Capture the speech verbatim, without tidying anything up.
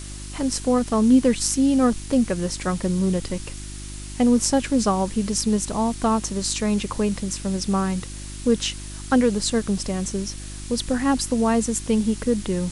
Henceforth I'll neither see nor think of this drunken lunatic." And with such resolve he dismissed all thoughts of his strange acquaintance from his mind, which, under the circumstances, was perhaps the wisest thing he could do.